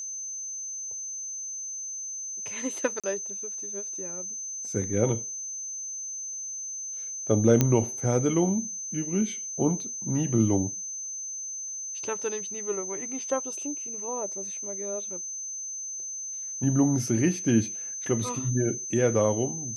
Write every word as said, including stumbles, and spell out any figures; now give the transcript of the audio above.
Kann ich da vielleicht eine fünfzig fünfzig haben? Sehr gerne. Dann bleiben nur noch Pferdelungen übrig und Nibelungen. Ich glaube, da nehme ich Nibelung. weil Irgendwie, ich glaube, das klingt wie ein Wort, was ich schon mal gehört habe. Nibelungen ist richtig. Ich glaube, es Oh, ging hier eher darum,